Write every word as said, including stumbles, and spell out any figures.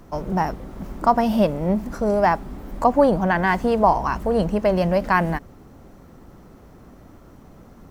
แบบก็ไปเห็นคือแบบก็ผู้หญิงคนนั้นนะที่บอกอ่ะผู้หญิงที่ไปเรียนด้วยกันน่ะ